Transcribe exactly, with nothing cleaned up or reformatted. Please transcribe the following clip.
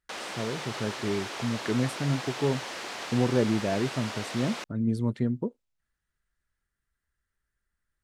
¿sabes? O sea, que como que mezclan un poco como realidad y fantasía al mismo tiempo.